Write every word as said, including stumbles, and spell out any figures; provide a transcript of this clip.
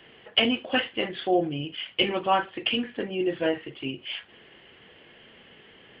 any questions for me in regards to Kingston University,